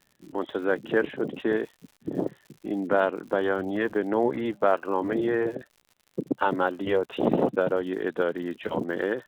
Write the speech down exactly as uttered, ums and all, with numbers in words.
متذکر شد که این بر بیانیه به نوعی برنامه عملیاتی است برای اداره جامعه